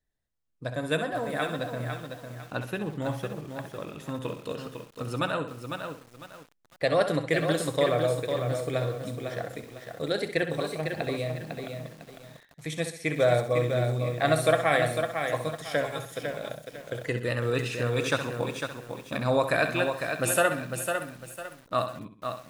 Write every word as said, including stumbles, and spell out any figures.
ده كان زمان قوي يا عم، ده كان ألفين واتناشر ولا حاجة، ولا ألفين وتلتاشر، كان زمان قوي، كان زمان قوي، كان وقت ما الكريب لسه طالع بقى وكده، الناس كلها بتجيب مش عارف ايه. ودلوقتي الكريب خلاص راح عليه يعني، حاليا يعني مفيش ناس كتير بقى بقى يعني. انا الصراحه يعني الصراحه فقدت الشغف في, في الكريب يعني، ما بقتش ما بقتش شكله كويس يعني، هو كاكله بس انا بس انا بس انا اه اه